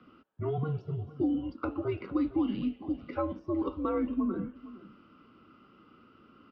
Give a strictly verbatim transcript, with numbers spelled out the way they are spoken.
Normanton formed a breakaway body called the Council of Married Women.